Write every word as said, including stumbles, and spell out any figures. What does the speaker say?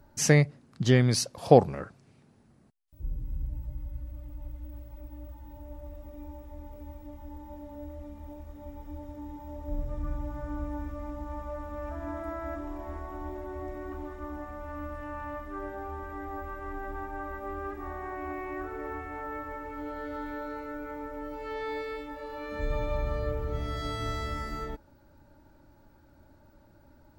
C. James Horner.